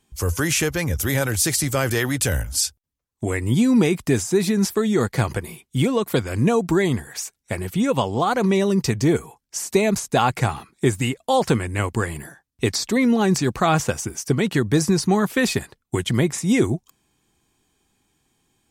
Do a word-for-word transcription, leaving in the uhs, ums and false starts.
for free shipping and three sixty-five day returns. When you make decisions for your company, you look for the no-brainers. And if you have a lot of mailing to do, Stamps dot com is the ultimate no-brainer. It streamlines your processes to make your business more efficient, which makes you